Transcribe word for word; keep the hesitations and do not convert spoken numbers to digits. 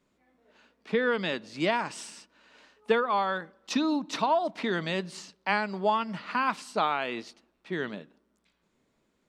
Pyramids, yes. There are two tall pyramids and one half-sized pyramid.